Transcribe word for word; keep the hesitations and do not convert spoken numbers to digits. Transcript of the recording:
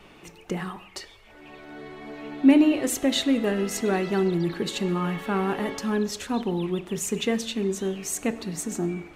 with doubt. Many, especially those who are young in the Christian life, are at times troubled with the suggestions of skepticism